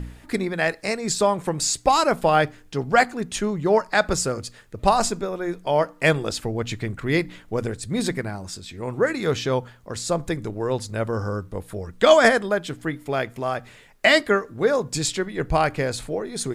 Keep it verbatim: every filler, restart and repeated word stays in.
You can even add any song from Spotify directly to your episodes. The possibilities are endless for what you can create, whether it's music analysis, your own radio show, or something the world's never heard before. Go ahead and let your freak flag fly. Anchor will distribute your podcast for you, so